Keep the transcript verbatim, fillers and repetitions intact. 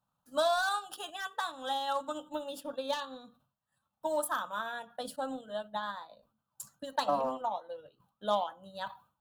มึงคิดงานแต่งเร็วมึงมึงมีชุดหรือยังกูสามารถไปช่วยมึงเลือกได้กูจะแต่งให้มึงหล่อเลยหล่อเนี้ยบ